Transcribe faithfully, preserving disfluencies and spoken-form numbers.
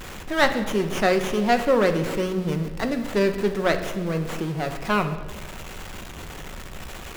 Her attitude shows she has already seen him and observed the direction whence he has come.